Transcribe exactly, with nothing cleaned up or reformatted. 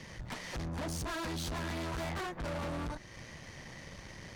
The sun is shining where I go.